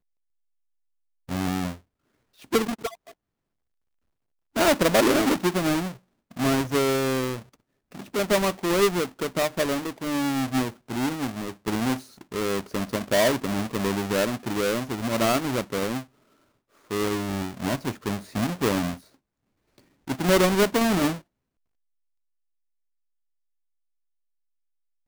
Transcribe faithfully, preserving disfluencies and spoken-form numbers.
Hum, deixa eu perguntar. Ah, trabalhando aqui também. Mas é, queria te perguntar uma coisa, porque eu estava falando com os meus primos, meus primos é, que são de São Paulo também, quando eles eram crianças, moraram no Japão. Foi, nossa, acho que foi uns cinco anos. E tu morou no Japão, né?